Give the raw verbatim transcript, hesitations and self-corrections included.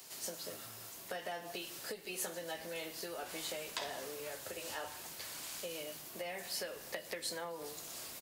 something. But that be, could be something that communities do appreciate that we are putting out uh, there, so that there's no